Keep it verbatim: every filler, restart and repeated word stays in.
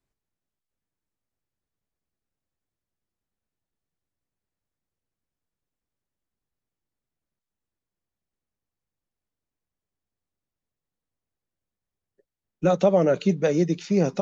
لا طبعا اكيد بايدك فيها.